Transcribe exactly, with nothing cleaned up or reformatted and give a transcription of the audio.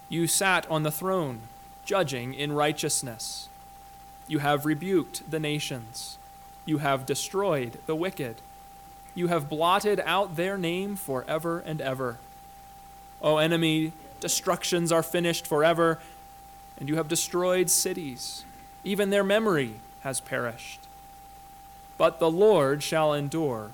You sat on the throne, judging in righteousness. You have rebuked the nations. You have destroyed the wicked. You have blotted out their name forever and ever. O enemy, destructions are finished forever, and you have destroyed cities. Even their memory has perished. But the Lord shall endure